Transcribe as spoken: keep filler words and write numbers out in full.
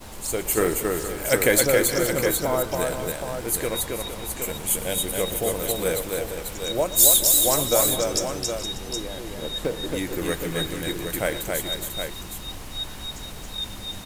So true, true. true. Okay, so okay, so okay, slide there, there. Let's go, let's go, let's go. And we've got four minutes left. What's one value that you could recommend that you would take?